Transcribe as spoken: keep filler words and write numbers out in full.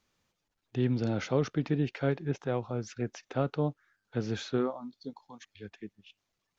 Neben seiner Schauspieltätigkeit ist er auch als Rezitator, Regisseur und Synchronsprecher tätig.